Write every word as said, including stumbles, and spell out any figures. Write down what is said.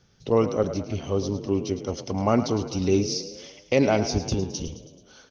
stalled R D P housing project after months of delays and uncertainty.